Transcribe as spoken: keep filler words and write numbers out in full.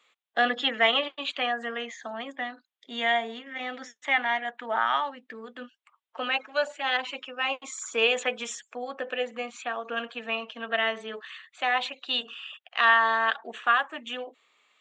Ano que vem a gente tem as eleições, né, e aí vendo o cenário atual e tudo, como é que você acha que vai ser essa disputa presidencial do ano que vem aqui no Brasil? Você acha que, ah, o fato de o